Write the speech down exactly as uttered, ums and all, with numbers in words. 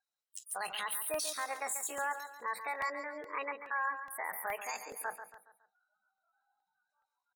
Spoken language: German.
Sarkastisch hatte der Steward nach der Landung einem Paar zur erfolgreichen Fort